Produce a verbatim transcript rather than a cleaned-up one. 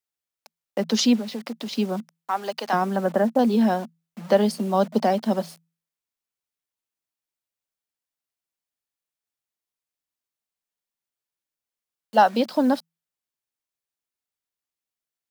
توشيبا، شركة توشيبا عاملة كده، عاملة مدرسة ليها بتدرس المواد بتاعتها بس. لا، بيدخل نفس